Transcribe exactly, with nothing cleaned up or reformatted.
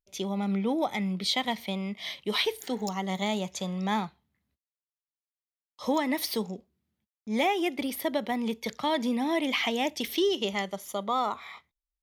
ومملوءا بشغف يحثه على غاية ما. هو نفسه لا يدري سببا لاتقاد نار الحياة فيه هذا الصباح،